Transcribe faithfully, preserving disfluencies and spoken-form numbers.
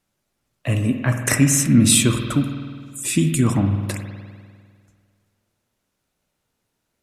Elle est actrice mais surtout figurante.